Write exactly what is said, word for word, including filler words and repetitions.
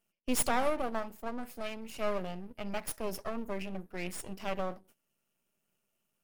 He starred along former Flame Sherilyn in Mexico's own version of Grease entitled